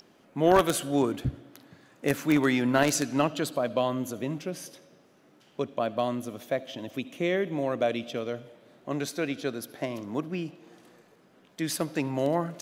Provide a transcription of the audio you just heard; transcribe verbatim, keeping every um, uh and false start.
More of us would if we were united not just by bonds of interest, but by bonds of affection. If we cared more about each other, understood each other's pain, would we do something more